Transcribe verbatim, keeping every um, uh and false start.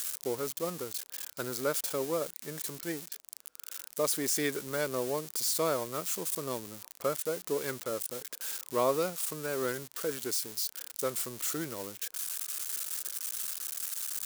or has blundered, and has left her work incomplete. Thus we see that men are wont to style natural phenomena, perfect or imperfect, rather from their own prejudices than from true knowledge.